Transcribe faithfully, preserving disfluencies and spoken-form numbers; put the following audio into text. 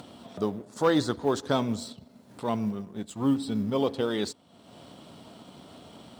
The phrase, of course, comes from its roots in military.